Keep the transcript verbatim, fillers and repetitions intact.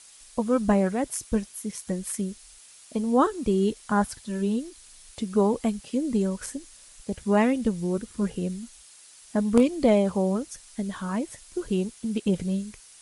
over by a rat's persistency, and one day asked the ring to go and kill the oxen that were in the wood for him, and bring their horns and hides to him in the evening.